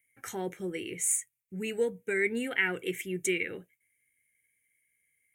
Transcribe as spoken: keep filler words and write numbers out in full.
Call police. We will burn you out if you do.